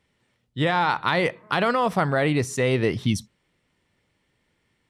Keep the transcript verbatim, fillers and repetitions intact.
Yeah, I, I don't know if I'm ready to say that he's